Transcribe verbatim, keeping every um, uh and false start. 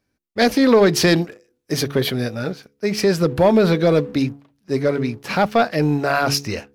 Matthew Lloyd said, "It's a question without notice." He says the Bombers are got to be they're got to be tougher and nastier.